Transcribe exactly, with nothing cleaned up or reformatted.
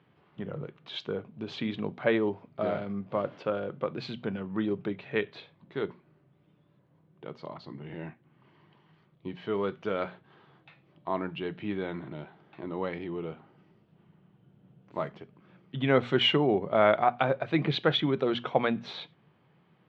you know, like just the the seasonal pale. Yeah. Um, but uh, but this has been a real big hit. Good. That's awesome to hear. You feel it uh, honored J P then in a in the way he would have liked it. You know, for sure. Uh, I I think especially with those comments